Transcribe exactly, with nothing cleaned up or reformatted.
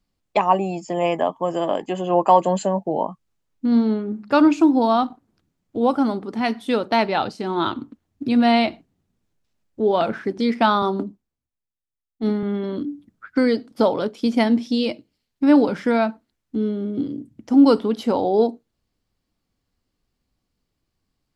压力之类的，或者就是说高中生活。嗯，高中生活我可能不太具有代表性了，因为我实际上，嗯，是走了提前批，因为我是嗯通过足球